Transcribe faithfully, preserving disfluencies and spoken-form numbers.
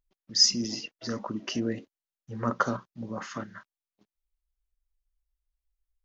Rusizi byakurikiwe n'impaka mu bafana